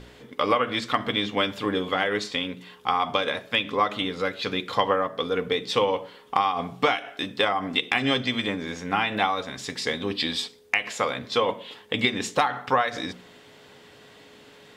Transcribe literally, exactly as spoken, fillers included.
A lot of these companies went through the virus thing, uh, but I think Lockheed has actually covered up a little bit. So, um, but um, the annual dividend is nine dollars and six cents, which is excellent. So again, the stock price is